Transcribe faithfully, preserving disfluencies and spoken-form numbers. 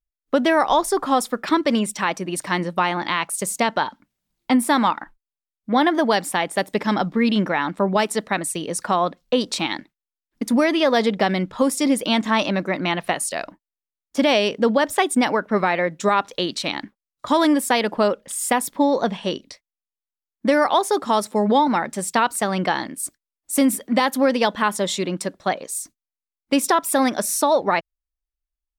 But there are also calls for companies tied to these kinds of violent acts to step up. And some are. One of the websites that's become a breeding ground for white supremacy is called eight chan. It's where the alleged gunman posted his anti-immigrant manifesto. Today, the website's network provider dropped eight chan, calling the site a, quote, cesspool of hate. There are also calls for Walmart to stop selling guns, since that's where the El Paso shooting took place. They stopped selling assault rifles